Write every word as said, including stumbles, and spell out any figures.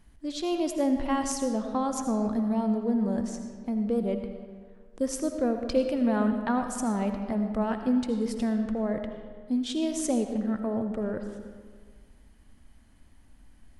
The chain is then passed through the hawse hole and round the windlass, and bitted, the slip rope taken round outside and brought into the stern port, and she is safe in her old berth.